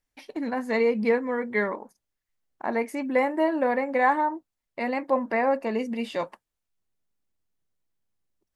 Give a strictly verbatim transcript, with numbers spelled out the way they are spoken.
en la serie Gilmore Girls. Alexis Blender, Lauren Graham, Ellen Pompeo y Kelly Bishop.